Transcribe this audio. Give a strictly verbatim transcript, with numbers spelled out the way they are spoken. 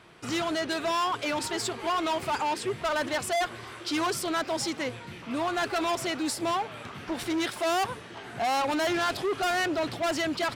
On est devant et on se fait surprendre enfin, ensuite par l'adversaire qui hausse son intensité. Nous on a commencé doucement pour finir fort. Euh, on a eu un trou quand même dans le troisième quart